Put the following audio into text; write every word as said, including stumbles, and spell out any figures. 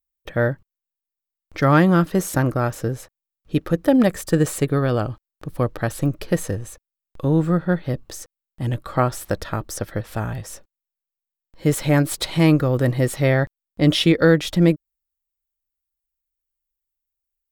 her. Drawing off his sunglasses, he put them next to the cigarillo before pressing kisses over her hips and across the tops of her thighs. His hands tangled in his hair, and she urged him again.